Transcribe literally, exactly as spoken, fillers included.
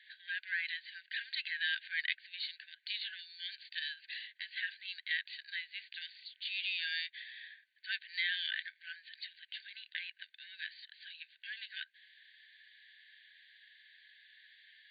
collaborators who have come together for an exhibition called Digital Monsters. It's happening at Nasistos Studio. It's open now and it runs until the twenty-eighth of August, so you've only got